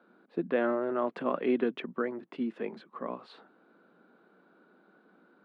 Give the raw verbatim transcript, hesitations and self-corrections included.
Sit down and I'll tell Ada to bring the tea things across.